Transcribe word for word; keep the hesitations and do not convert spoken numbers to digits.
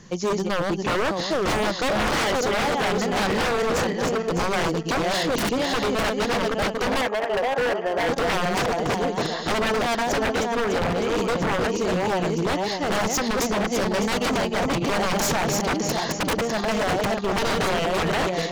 ചെയ്ത് നോക്കിക്കോളൂ. നമുക്ക് ആഴ്ചയിൽ തന്നെ നല്ല ഒരു റിസൾട്ട് കിട്ടുന്നതായിരിക്കും. ഈ മുടികളൊക്കെ നമുക്ക് പെട്ടെന്ന് കാണാൻ സാധിക്കും. അതുപോലെ നരച്ച മുടിയൊക്കെ ഉള്ളവർ ഇത് ഫോളോ ചെയ്യുകയാണെങ്കിൽ നരച്ച മുടി നമുക്ക് എന്നേക്കുമായി കത്തിക്കാനായിട്ട് സാധിക്കും. ഇത് നമ്മുടെ ഹെയർ